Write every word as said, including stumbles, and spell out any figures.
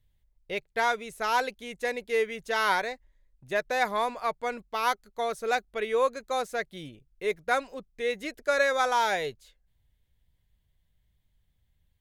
एकटा विशाल किचन के विचार, जतय हम अपन पाक कौशलक प्रयोग कऽ सकी, एकदम उत्तेजित करयवला अछि।